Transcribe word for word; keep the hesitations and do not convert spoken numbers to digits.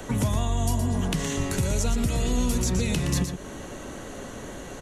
Cause I know it's been too